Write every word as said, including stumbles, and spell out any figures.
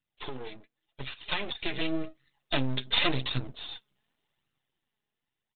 pouring of thanksgiving and penitence.